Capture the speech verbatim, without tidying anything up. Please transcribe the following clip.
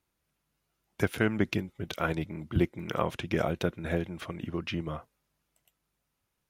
Der Film beginnt mit einigen Blicken auf die gealterten Helden von Iwo Jima.